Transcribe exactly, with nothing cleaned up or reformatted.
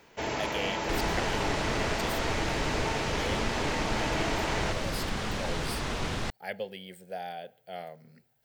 a game that's kind of different in my game list, because I believe that um,